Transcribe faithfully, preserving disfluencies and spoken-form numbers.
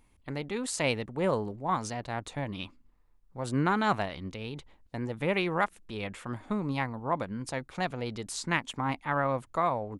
And they do say that Will was at our tourney. Was none other, indeed, than the very Roughbeard from whom young Robin so cleverly did snatch my arrow of gold.